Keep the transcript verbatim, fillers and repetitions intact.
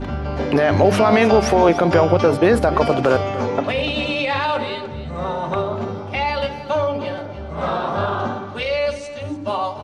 Né? O Flamengo foi campeão quantas vezes da Copa do Brasil?